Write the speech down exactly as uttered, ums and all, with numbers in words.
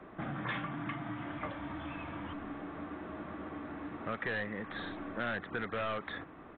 Okay, it's uh, it's been about